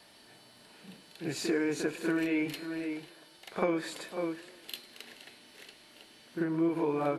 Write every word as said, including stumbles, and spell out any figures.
a series of three post removal of